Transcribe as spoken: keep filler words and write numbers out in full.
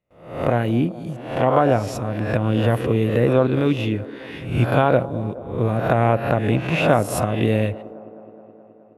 pra ir e trabalhar, sabe? Então aí já foi dez horas do meu dia. E cara, lá tá, tá bem puxado, sabe? É